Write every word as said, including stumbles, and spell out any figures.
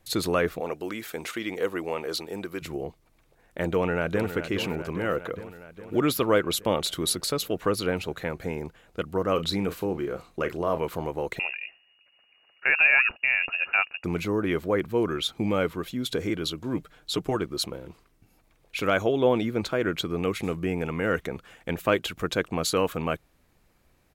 his life on a belief in treating everyone as an individual and on an identification with America. What is the right response to a successful presidential campaign that brought out xenophobia like lava from a volcano? The majority of white voters, whom I've refused to hate as a group, supported this man. Should I hold on even tighter to the notion of being an American and fight to protect myself and my